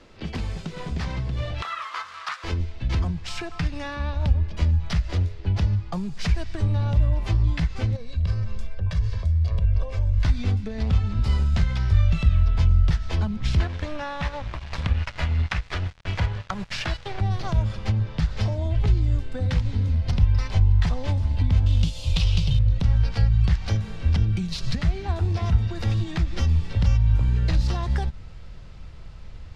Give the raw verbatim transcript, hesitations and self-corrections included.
I'm tripping out. I'm tripping out over you, babe. Over you, babe. I'm tripping out. I'm tripping out over you, babe. Over you. Each day I'm not with you. It's like a